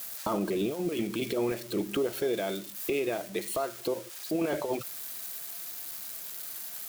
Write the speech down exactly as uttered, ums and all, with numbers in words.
aunque el nombre implica una estructura federal, era, de facto, una confederación.